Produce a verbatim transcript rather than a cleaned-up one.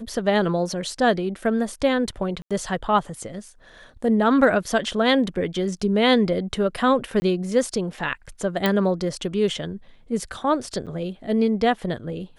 groups of animals are studied from the standpoint of this hypothesis, the number of such land bridges demanded to account for the existing facts of animal distribution is constantly and indefinitely